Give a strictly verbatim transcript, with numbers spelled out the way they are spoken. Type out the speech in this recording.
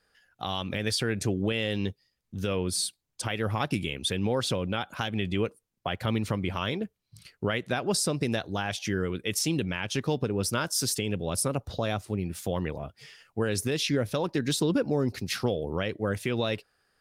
Um, and they started to win those tighter hockey games, and more so not having to do it by coming from behind, right? That was something that last year, it, was, it seemed magical, but it was not sustainable. It's not a playoff winning formula. Whereas this year, I felt like they're just a little bit more in control, right? Where I feel like